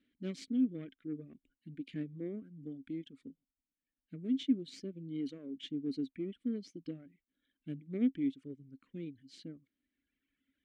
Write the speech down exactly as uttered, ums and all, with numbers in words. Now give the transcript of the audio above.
Now Snow White grew up and became more and more beautiful, and when she was seven years old she was as beautiful as the day, and more beautiful than the Queen herself.